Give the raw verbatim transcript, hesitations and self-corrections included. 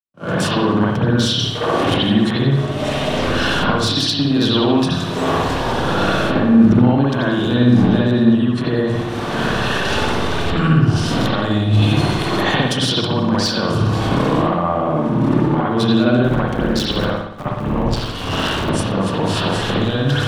I followed my parents to the U K. I was sixteen years old, and the moment I landed in the U K, I had to support myself. Um, I was in London, my parents were up north of, of, of England.